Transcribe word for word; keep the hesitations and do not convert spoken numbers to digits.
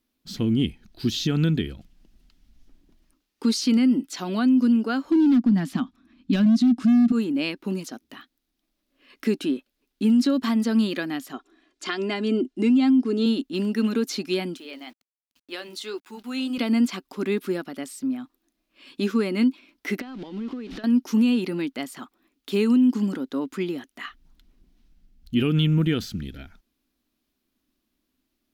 성이 구씨였는데요. 구씨는 정원군과 혼인하고 나서 연주 군부인에 봉해졌다. 그 뒤 인조 반정이 일어나서 장남인 능양군이 임금으로 즉위한 뒤에는 연주 부부인이라는 작호를 부여받았으며 이후에는 그가 머물고 있던 궁의 이름을 따서 개운궁으로도 불리었다. 이런 인물이었습니다.